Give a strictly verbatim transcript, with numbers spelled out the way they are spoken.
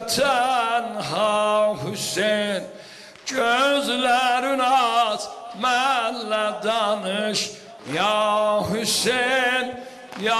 Tenha Hüseyin gözlerin aç mənlə danış ya Hüseyin ya